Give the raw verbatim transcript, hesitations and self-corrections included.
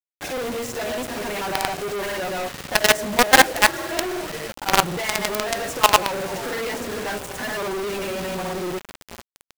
New studies coming out about the window that is more effective um, than what is called the previous, because that's kind of a leading game when we